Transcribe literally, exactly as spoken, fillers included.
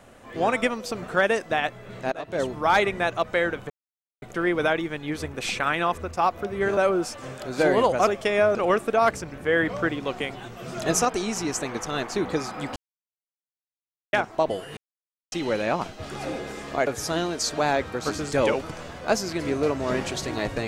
Want to give him some credit that, that up air, riding that up air to victory without even using the shine off the top for the year. That was, was a little unorthodox and very pretty looking. And it's not the easiest thing to time, too, because you can't yeah. bubble. See where they are. All right, Silent Swag versus, versus Dope. Dope. This is going to be a little more interesting, I think.